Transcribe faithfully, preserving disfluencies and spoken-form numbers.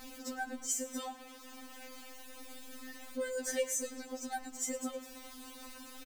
onze à dix-sept ans. Pour les autres ex, de onze à dix-sept ans.